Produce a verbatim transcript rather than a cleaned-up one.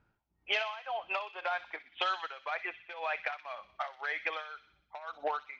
You know, I don't know that I'm conservative. I just feel like I'm a, a regular, hard-working